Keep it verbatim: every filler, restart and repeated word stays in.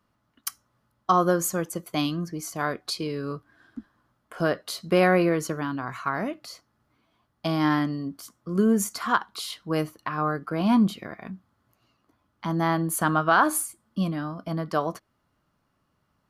all those sorts of things. We start to put barriers around our heart and lose touch with our grandeur. And then some of us, you know, in adult,